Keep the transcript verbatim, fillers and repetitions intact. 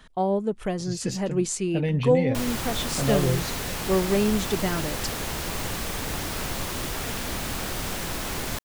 All the presents it had received, gold and precious stones, were ranged about it.